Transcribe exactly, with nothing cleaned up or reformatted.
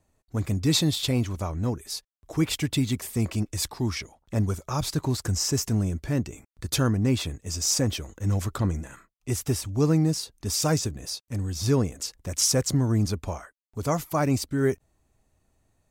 When conditions change without notice, quick strategic thinking is crucial. And with obstacles consistently impending, determination is essential in overcoming them. It's this willingness, decisiveness, and resilience that sets Marines apart. With our fighting spirit,